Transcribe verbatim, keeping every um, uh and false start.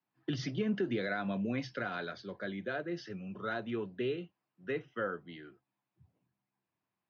El siguiente diagrama muestra a las localidades en un radio de de Fairview.